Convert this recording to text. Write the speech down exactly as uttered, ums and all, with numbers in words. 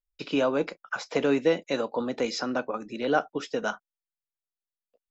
Txiki hauek asteroide edo kometa izandakoak direla uste da.